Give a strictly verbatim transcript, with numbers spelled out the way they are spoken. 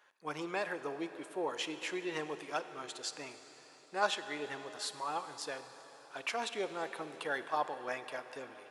When he met her the week before, she had treated him with the utmost esteem. Now she greeted him with a smile and said, "I trust you have not come to carry Papa away in captivity."